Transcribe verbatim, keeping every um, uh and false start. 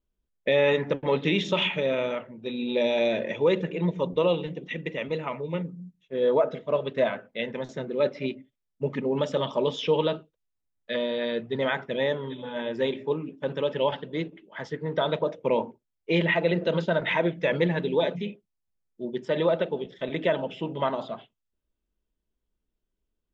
آه، انت ما قلتليش صح يا احمد، ال- آه، هوايتك ايه المفضله اللي انت بتحب تعملها عموما في وقت الفراغ بتاعك؟ يعني انت مثلا دلوقتي ممكن نقول مثلا خلاص شغلك، آه، الدنيا معاك تمام، آه، زي الفل، فانت دلوقتي روحت البيت وحسيت ان انت عندك وقت فراغ. ايه الحاجه اللي انت مثلا حابب تعملها دلوقتي وبتسلي وقتك وبتخليك يعني مبسوط بمعنى اصح؟